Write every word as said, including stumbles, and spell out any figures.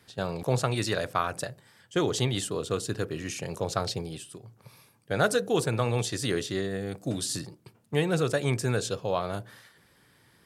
向工商业界来发展，所以我心理所的时候是特别去选工商心理所。对，那这个过程当中其实有一些故事，因为那时候在应征的时候啊，